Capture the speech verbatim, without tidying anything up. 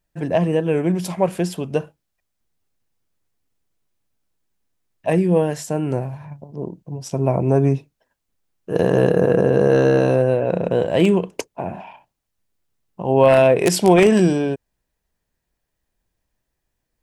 الاهلي ده اللي بيلبس احمر في اسود ده. ايوه استنى، اللهم صل على النبي. آه... ايوه. آه، هو اسمه ايه؟